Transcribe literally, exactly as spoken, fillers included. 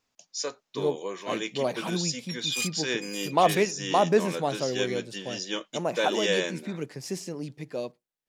Sato rejoint like, l'équipe like, de Sikusuce Nijuzi dans la deuxième division italienne. I'm like, how do I get these people to consistently pick up